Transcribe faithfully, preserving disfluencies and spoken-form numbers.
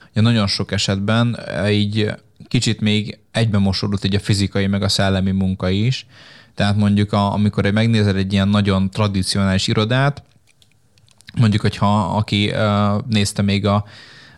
Ja, nagyon sok esetben így kicsit még egybemosódott így a fizikai meg a szellemi munka is. Tehát mondjuk a, amikor egy megnézel egy ilyen nagyon tradicionális irodát, mondjuk, hogyha aki uh, nézte még a